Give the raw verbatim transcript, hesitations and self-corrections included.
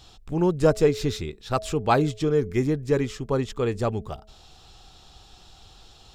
পুনঃযাচাই শেষে সাতশো বাইশ জনের গেজেট জারির সুপারিশ করে জামুকা